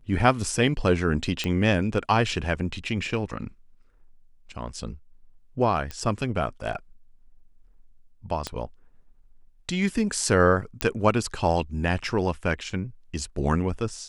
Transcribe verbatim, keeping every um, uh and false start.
You have the same pleasure in teaching men that I should have in teaching children. Johnson. Why, something about that. Boswell. Do you think, sir, that what is called natural affection is born with us?